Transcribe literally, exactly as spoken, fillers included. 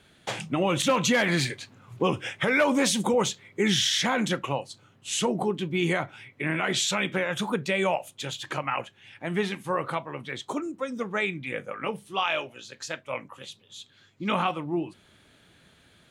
No, it's not yet, is it? Well, hello, this, of course, is Santa Claus. So good to be here in a nice sunny place. I took a day off just to come out and visit for a couple of days. Couldn't bring the reindeer, though. No flyovers except on Christmas. You know how the rules...